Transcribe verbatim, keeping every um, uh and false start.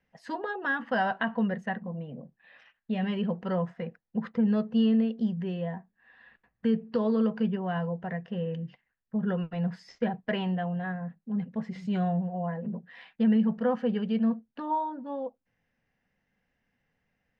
Su mamá fue a, a conversar conmigo y ella me dijo, profe, usted no tiene idea de todo lo que yo hago para que él por lo menos se aprenda una, una exposición o algo. Y ella me dijo, profe, yo lleno todo